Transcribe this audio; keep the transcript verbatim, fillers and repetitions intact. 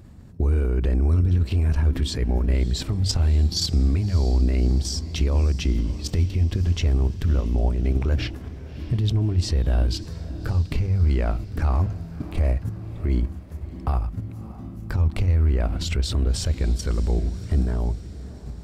Word, and we'll be looking at how to say more names from science, mineral names, geology. Stay tuned to the channel to learn more in English. It is normally said as calcarea, calcarea, calcarea, stress on the second syllable. And now